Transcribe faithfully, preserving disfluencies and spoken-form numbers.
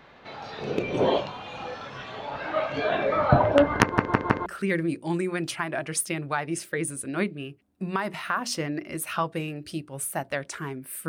Clear to me only when trying to understand why these phrases annoyed me. My passion is helping people set their time free.